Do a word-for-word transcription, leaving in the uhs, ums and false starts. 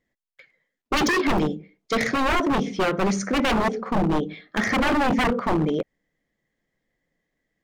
Wedi hynny, dechreuodd weithio fel ysgrifennydd cwmni a chyfarwyddwr cwmni